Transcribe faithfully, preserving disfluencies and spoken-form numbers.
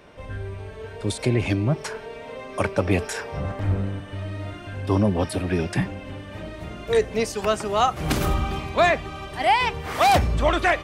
तो उसके लिए हिम्मत और तबीयत दोनों बहुत जरूरी होते हैं। इतनी सुबह सुबह। ओए! अरे! ओए! छोड़ उसे!